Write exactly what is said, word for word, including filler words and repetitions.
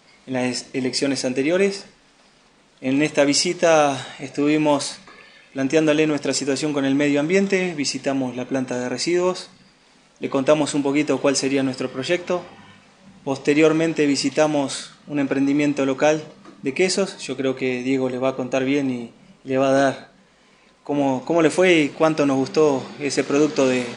en las elecciones anteriores. En esta visita estuvimos planteándole nuestra situación con el medio ambiente, visitamos la planta de residuos, le contamos un poquito cuál sería nuestro proyecto. Posteriormente visitamos un emprendimiento local de quesos. Yo creo que Diego les va a contar bien y le va a dar cómo, cómo le fue y cuánto nos gustó ese producto de,